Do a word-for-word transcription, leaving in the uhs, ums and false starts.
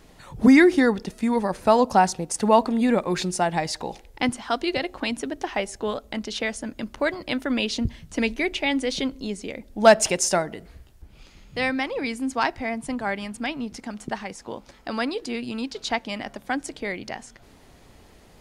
We are here with a few of our fellow classmates to welcome you to Oceanside High School. And to help you get acquainted with the high school and to share some important information to make your transition easier. Let's get started. There are many reasons why parents and guardians might need to come to the high school, and when you do, you need to check in at the front security desk.